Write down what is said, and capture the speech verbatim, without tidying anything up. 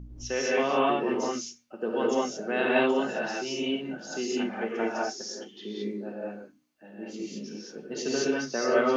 So the ones, the ones rare ones I've seen, I've seen pretty to the diseases of insulin, steroids.